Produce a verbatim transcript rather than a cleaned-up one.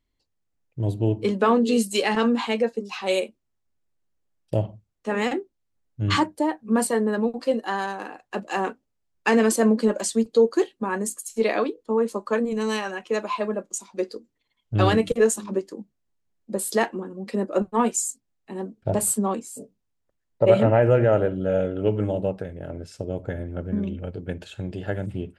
مظبوط. الباوندريز دي اهم حاجة في الحياة. صح. تمام. مم. حتى مثلا انا ممكن آه، ابقى انا مثلا ممكن ابقى سويت توكر مع ناس كتيرة قوي، فهو يفكرني ان انا انا كده بحاول ابقى صاحبته، او انا مم. كده صاحبته. بس لا، ما انا ممكن ابقى نايس، انا صح. بس نايس. طب انا فاهم. عايز ارجع لل- للب الموضوع تاني عن الصداقه يعني ما بين مم. الولد والبنت، عشان دي حاجه انت